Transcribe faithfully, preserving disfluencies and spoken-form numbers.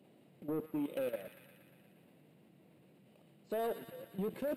with the air. So you could